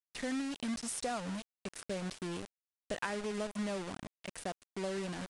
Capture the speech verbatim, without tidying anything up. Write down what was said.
"Turn me into stone," exclaimed he, "but I will love no one except Florina."